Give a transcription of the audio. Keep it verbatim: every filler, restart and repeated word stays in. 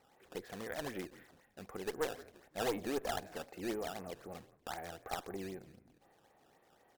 take some of your energy and put it at risk. Now, what you do with that is up to you. I don't know if you want to buy a property and